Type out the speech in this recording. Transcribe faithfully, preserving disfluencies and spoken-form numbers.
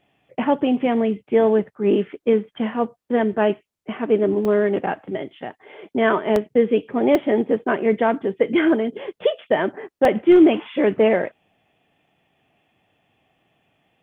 helping families deal with grief is to help them by having them learn about dementia. Now, as busy clinicians, it's not your job to sit down and teach them, but do make sure they're